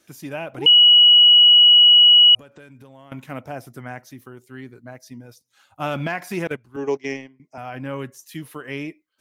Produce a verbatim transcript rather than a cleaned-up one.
to see that, but he, but then DeLon kind of passed it to Maxey for a three that Maxey missed. Uh, Maxey had a brutal game. Uh, I know it's two for eight.